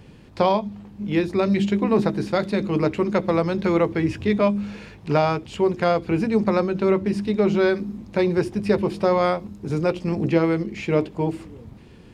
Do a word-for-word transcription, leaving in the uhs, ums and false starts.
To jest dla mnie szczególną satysfakcją jako dla członka Parlamentu Europejskiego, dla członka Prezydium Parlamentu Europejskiego, że ta inwestycja powstała ze znacznym udziałem środków